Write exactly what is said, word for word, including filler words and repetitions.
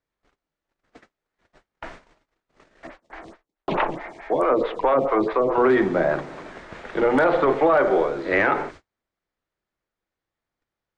What a spot for a submarine man. In a nest of flyboys. Yeah.